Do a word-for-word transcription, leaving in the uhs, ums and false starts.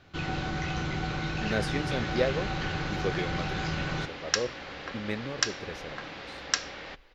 Nació en Santiago, hijo de un matrimonio conservador y menor de tres hermanos.